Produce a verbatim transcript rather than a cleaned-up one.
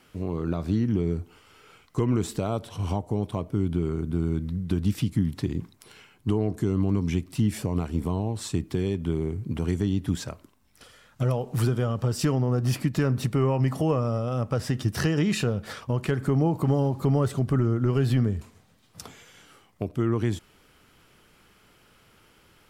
La ville, comme le stade, rencontre un peu de, de, de difficultés. Donc, mon objectif en arrivant, c'était de, de réveiller tout ça. Alors, vous avez un passé, on en a discuté un petit peu hors micro, un, un passé qui est très riche. En quelques mots, comment, comment est-ce qu'on peut le, le résumer ? On peut le résumer.